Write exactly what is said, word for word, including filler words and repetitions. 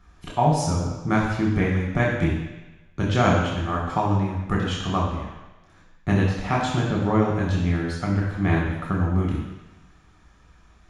Also Matthew Bailey Begbie, a judge in our colony of British Columbia, and a detachment of Royal Engineers under command of Colonel Moody.